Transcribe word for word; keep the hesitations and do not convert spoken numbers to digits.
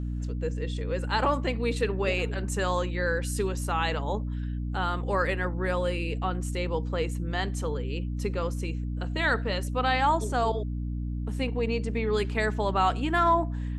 what this issue is. I don't think we should wait until you're suicidal um, or in a really unstable place mentally to go see a therapist. But I also think we need to be really careful about, you know,